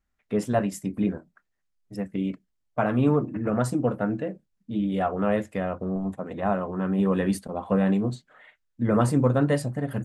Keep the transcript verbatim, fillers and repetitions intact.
que es la disciplina. Es decir, para mí un- lo más importante, y alguna vez que a algún familiar, algún amigo le he visto bajo de ánimos, lo más importante es hacer ejercicio.